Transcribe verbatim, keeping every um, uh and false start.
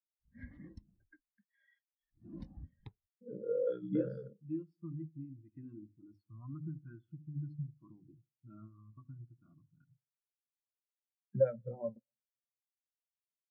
دي اصلا ليك ميمز كده للفلاسفه. هو عامه فيلسوف هند اسمه الفارابي، ده اعتقد انت تعرفه يعني. لا بصراحة